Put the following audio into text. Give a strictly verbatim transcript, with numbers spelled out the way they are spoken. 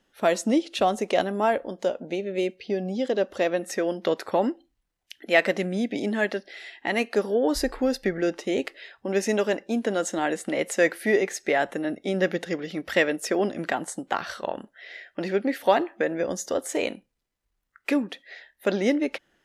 Falls nicht, schauen Sie gerne mal unter w w w punkt pioniere der prävention punkt com. Die Akademie beinhaltet eine große Kursbibliothek und wir sind auch ein internationales Netzwerk für Expertinnen in der betrieblichen Prävention im ganzen Dachraum. Und ich würde mich freuen, wenn wir uns dort sehen. Gut, verlieren wir